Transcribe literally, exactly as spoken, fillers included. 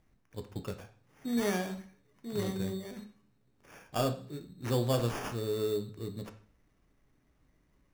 Odpukać? Nie, nie, okay. nie, nie. A zauważasz, no,